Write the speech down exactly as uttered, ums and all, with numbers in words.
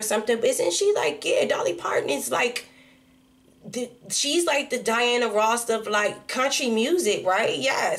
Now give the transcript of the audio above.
something. But isn't she like, yeah, Dolly Parton is like, the, she's like the Diana Ross of like country music, right? Yes.